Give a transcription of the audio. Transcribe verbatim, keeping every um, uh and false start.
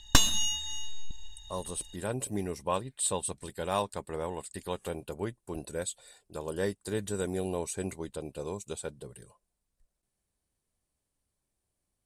Als aspirants minusvàlids se'ls aplicarà el que preveu l'article trenta-vuit punt tres de la Llei tretze de mil nou-cents vuitanta-dos de set d'abril.